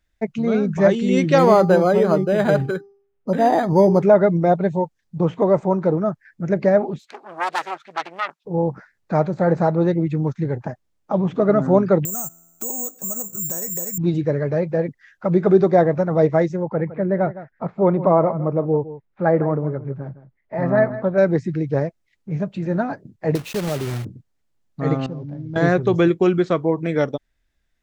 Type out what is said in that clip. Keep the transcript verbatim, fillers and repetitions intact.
Exactly मैं भाई exactly ये क्या मेरे बात है दोस्त भाई, भाई यही हद है करते हैं। यार। पता है वो, मतलब अगर मैं अपने फो, दोस्त को अगर फोन करूँ ना, मतलब क्या है उस वो जैसे उसकी बैटिंग ना वो सात और साढ़े सात बजे के बीच में मोस्टली करता है। अब उसको अगर मैं फोन कर दूं ना, तो वो मतलब डायरेक्ट डायरेक्ट बिजी करेगा, डायरेक्ट डायरेक्ट। कभी कभी तो क्या करता है ना, वाईफाई से वो कनेक्ट कर लेगा और फोन ही पावर मतलब वो फ्लाइट मोड में कर देता है। ऐसा है, हाँ पता है बेसिकली क्या है, ये सब चीजें ना एडिक्शन वाली हैं। हाँ, एडिक्शन होता है इस मैं तो चीज से। बिल्कुल भी सपोर्ट नहीं करता